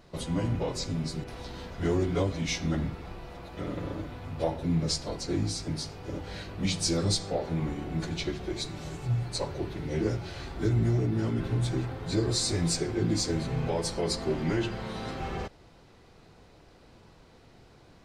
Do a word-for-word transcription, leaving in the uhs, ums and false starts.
Ասում էին բացի ինձ մի օր լավ հիշում եմ բակում նստած էի, սենց միշտ ձեռս պահում էի, ինքը չէր տեսնում ծակոտիները, դեր մի օր մի ամիտ ոնց էր ձեռս սենց էր, էլի սենց բացված կողմեր